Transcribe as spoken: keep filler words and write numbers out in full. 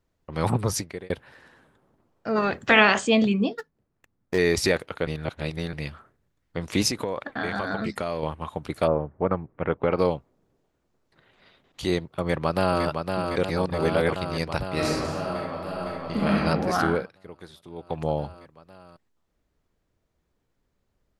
Me uno sin querer. Oh, pero así en línea. Eh, sí, acá acá en la acá en línea. En físico es más Ah, complicado, es más complicado. Bueno, me recuerdo que a mi mi hermana hermana le tenido una novela por hermana, quinientas hermana, piezas. Imagínate, estuve, wow. creo que eso estuvo como